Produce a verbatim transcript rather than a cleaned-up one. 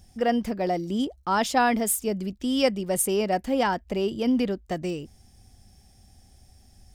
ಗ್ರಂಥಗಳಲ್ಲಿ ಆಷಾಢಸ್ಯ ದ್ವಿತೀಯ ದಿವಸೇ ರಥಯಾತ್ರೆ ಎಂದಿರುತ್ತದೆ.